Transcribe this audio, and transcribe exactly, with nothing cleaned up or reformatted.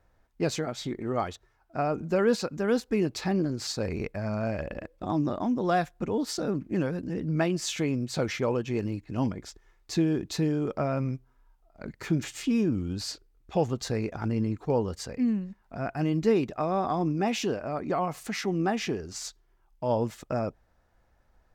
Yes, you're absolutely right. Uh, there is there has been a tendency uh, on the on the left, but also you know in mainstream sociology and economics to to um, confuse poverty and inequality. Mm. Uh, and indeed, our, our measure, our, our official measures of uh,